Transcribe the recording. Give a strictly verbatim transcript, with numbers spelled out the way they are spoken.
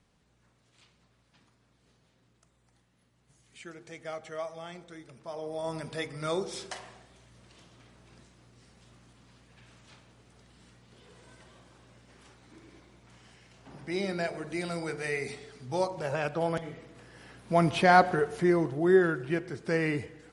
Be sure to take out your outline so you can follow along and take notes. Being that we're dealing with a book that has only one chapter, it feels weird yet to say